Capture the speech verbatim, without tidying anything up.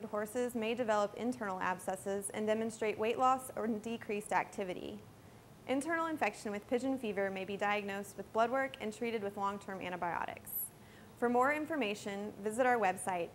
Horses may develop internal abscesses and demonstrate weight loss or decreased activity. Internal infection with pigeon fever may be diagnosed with blood work and treated with long-term antibiotics. For more information, visit our website